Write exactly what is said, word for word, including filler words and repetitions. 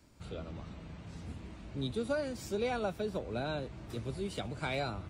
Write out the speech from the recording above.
喝了吗？你就算失恋了、分手了，也不至于想不开呀、啊。